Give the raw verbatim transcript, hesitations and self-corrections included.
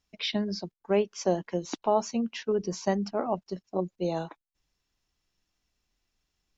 sections of Great Circus passing through the centre of the fovea.